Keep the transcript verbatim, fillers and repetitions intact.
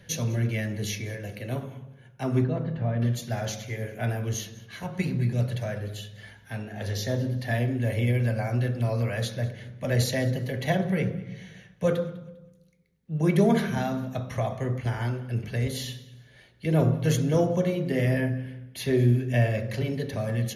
summer again this year, like, you know. And we got the toilets last year, and I was happy we got the toilets. And as I said at the time, they're here, they landed and all the rest, like, but I said that they're temporary. But we don't have a proper plan in place. You know, there's nobody there to uh, clean the toilets.